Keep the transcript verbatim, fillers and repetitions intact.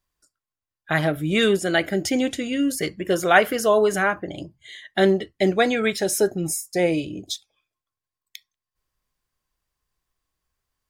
I have used and I continue to use it because life is always happening. And, and when you reach a certain stage,